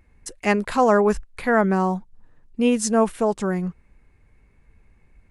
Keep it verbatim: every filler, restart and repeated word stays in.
and color with caramel. Needs no filtering.